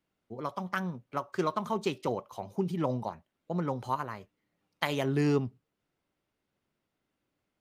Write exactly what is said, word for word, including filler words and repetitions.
เราต้องตั้งเราคือเราต้องเข้าใจโจทย์ของหุ้นที่ลงก่อนว่ามันลงเพราะอะไรแต่อย่าลืม